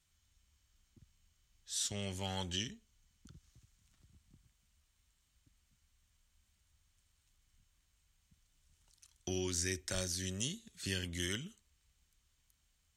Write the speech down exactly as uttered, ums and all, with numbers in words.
sont vendus aux États-Unis, virgule,